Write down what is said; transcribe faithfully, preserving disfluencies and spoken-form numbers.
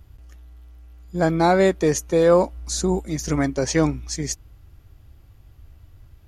La nave testeó su instrumentación, sistemas de navegación y comunicaciones.